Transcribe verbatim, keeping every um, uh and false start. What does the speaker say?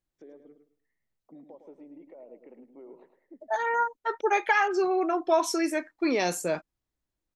centro que me possas indicar, acredito eu. Ah, por acaso não posso dizer que conheça.